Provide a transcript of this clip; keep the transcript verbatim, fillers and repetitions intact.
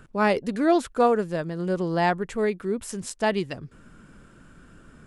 Why, the girls go to them in little laboratory groups and study them.